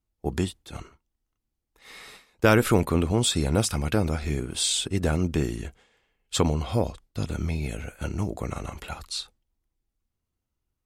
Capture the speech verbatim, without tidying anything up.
och byten. Därifrån kunde hon se nästan vartenda hus i den by som hon hatade mer än någon annan plats.